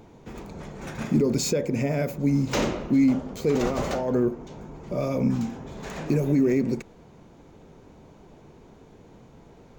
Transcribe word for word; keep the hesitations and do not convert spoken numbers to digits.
you know, the second half, we we played a lot harder. Um, you know, we were able to